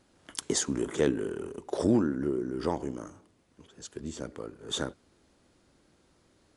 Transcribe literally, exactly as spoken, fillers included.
et sous lequel euh, croule le, le genre humain. C'est ce que dit saint Paul. Saint